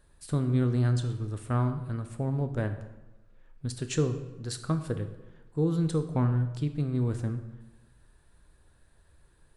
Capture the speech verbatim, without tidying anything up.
Stone merely answers with a frown and a formal bend. Mister Cho, discomfited, goes into a corner, keeping me with him.